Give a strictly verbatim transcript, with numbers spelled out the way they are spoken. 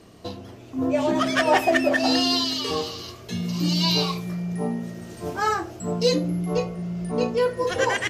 Hindi ako nakikiwasan ko. Ah! Eat! Eat! Eat your pupo!